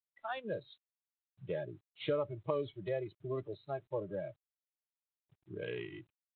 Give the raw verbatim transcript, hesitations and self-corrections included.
kindness. Daddy showed up and posed for Daddy's political snipe photograph. Great.